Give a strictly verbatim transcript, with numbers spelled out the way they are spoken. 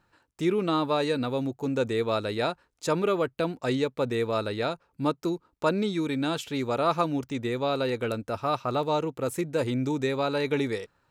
ತಿರುನಾವಾಯ ನವಮುಕುಂದ ದೇವಾಲಯ, ಚಮ್ರವಟ್ಟಂ ಅಯ್ಯಪ್ಪ ದೇವಾಲಯ ಮತ್ತು ಪನ್ನಿಯೂರಿನ ಶ್ರೀ ವರಾಹಮೂರ್ತಿ ದೇವಾಲಯಗಳಂತಹ ಹಲವಾರು ಪ್ರಸಿದ್ಧ ಹಿಂದೂ ದೇವಾಲಯಗಳಿವೆ.